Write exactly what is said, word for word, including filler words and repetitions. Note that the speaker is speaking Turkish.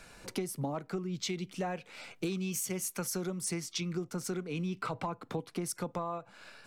Podcast, markalı içerikler, en iyi ses tasarım, ses jingle tasarım, en iyi kapak, podcast kapağı,